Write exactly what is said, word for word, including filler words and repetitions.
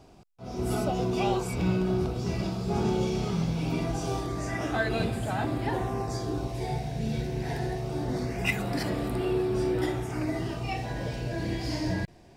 So crazy. Are you going to try? Yeah.